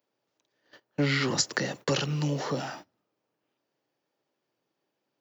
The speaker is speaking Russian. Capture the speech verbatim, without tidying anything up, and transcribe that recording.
Жесткая порнуха.